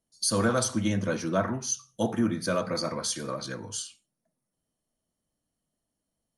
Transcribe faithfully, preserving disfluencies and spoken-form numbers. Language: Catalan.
S'haurà d'escollir entre ajudar-los o prioritzar la preservació de les llavors.